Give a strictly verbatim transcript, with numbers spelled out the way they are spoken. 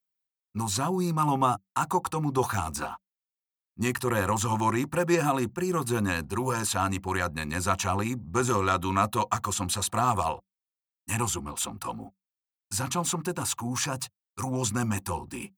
No zaujímalo ma, ako k tomu dochádza. Niektoré rozhovory prebiehali prirodzene, druhé sa ani poriadne nezačali, bez ohľadu na to, ako som sa správal. Nerozumel som tomu. Začal som teda skúšať rôzne metódy.